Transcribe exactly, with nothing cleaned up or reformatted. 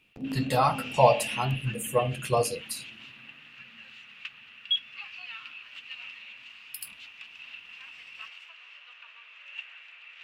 The dark pot hung in the front closet.